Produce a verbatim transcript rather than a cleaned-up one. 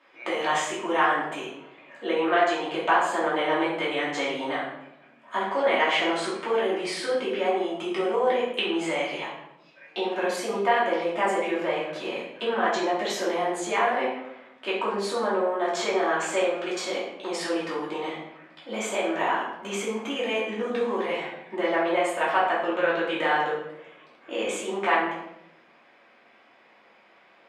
rassicuranti le immagini che passano nella mente di Angelina. Alcune lasciano supporre vissuti pieni di dolore e miseria. In prossimità delle case più vecchie, immagina persone anziane che consumano una cena semplice in solitudine. Le sembra di sentire l'odore della minestra fatta col brodo di dado e si incanta